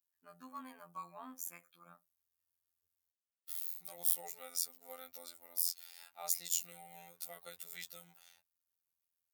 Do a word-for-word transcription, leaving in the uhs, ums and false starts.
Надуване на балон в сектора. Много сложно е да се отговори на този въпрос. Аз лично това, което виждам,